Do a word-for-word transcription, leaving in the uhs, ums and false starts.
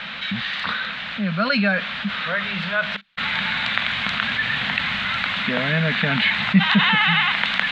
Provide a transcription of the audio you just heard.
Yeah, Billy goat. Reggie's not. Joanna country.